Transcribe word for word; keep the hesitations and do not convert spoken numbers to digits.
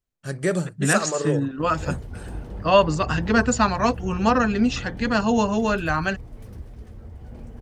هتجيبها تسع بنفس مرات. الوقفه. اه بالظبط، هتجيبها تسع مرات، والمره اللي مش هتجيبها هو هو اللي عملها.